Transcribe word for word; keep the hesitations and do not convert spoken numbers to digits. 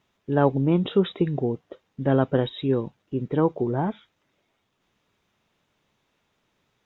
L'augment sostingut de la pressió intraocular